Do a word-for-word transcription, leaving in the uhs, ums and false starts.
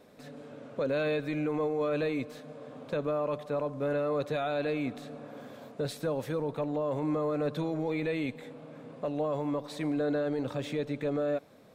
ولا يذل من واليت، تباركت ربنا وتعاليت. نستغفرك اللهم ونتوب إليك. اللهم اقسم لنا من خشيتك ما